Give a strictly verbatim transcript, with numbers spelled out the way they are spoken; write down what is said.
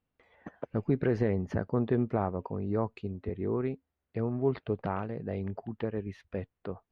la cui presenza contemplava con gli occhi interiori e un volto tale da incutere rispetto.